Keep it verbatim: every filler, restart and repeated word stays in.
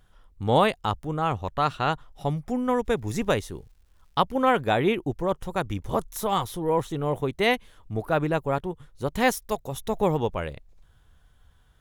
মই আপোনাৰ হতাশা সম্পূৰ্ণৰূপে বুজি পাইছোঁ। আপোনাৰ গাড়ীৰ ওপৰত থকা বীভৎস আঁচোৰৰ চিনৰ সৈতে মোকাবিলা কৰাটো যথেষ্ট কষ্টকৰ হ'ব পাৰে।